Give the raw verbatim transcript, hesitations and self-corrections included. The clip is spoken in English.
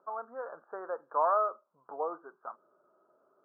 on a limb here and say that Gara blows at something.